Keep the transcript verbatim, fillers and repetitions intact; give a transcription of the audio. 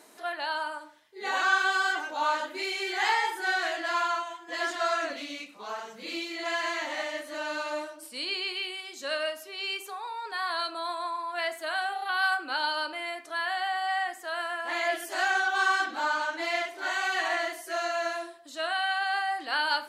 Là, la croix de Villèze, là, la jolie croix de Villèze. Si je suis son amant, elle sera ma maîtresse. Elle sera ma maîtresse. Je la